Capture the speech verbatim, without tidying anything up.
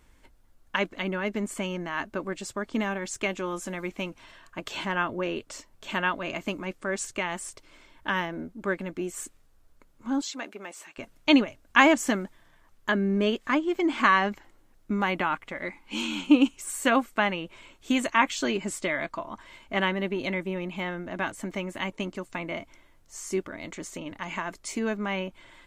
I, I know I've been saying that, but we're just working out our schedules and everything. I cannot wait. Cannot wait. I think my first guest, um, we're going to be, well, she might be my second. Anyway, I have some amazing, I even have my doctor. He's so funny. He's actually hysterical. And I'm going to be interviewing him about some things. I think you'll find it super interesting. I have two of my